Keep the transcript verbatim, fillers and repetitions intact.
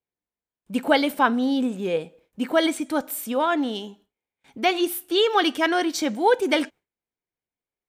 di quelle famiglie, di quelle situazioni, degli stimoli che hanno ricevuti, del